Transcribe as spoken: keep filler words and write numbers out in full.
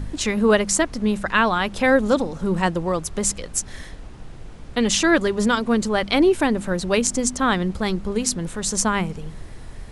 The teacher who had accepted me for ally cared little who had the world's biscuits, and assuredly was not going to let any friend of hers waste his time in playing policeman for society.